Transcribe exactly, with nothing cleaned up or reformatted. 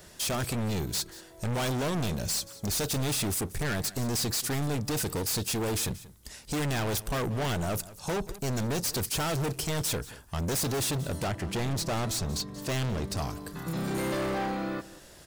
Shocking news, and why loneliness is such an issue for parents in this extremely difficult situation. Here now is part one of Hope in the Midst of Childhood Cancer on this edition of Doctor James Dobson's Family Talk.